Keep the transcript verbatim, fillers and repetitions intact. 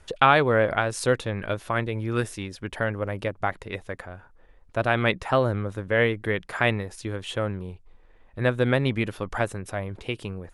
I were as certain of finding Ulysses returned when I get back to Ithaca, that I might tell him of the very great kindness you have shown me, and of the many beautiful presents I am taking with